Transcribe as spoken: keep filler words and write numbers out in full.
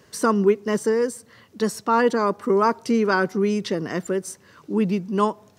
some witnesses, despite our proactive outreach and efforts, we did not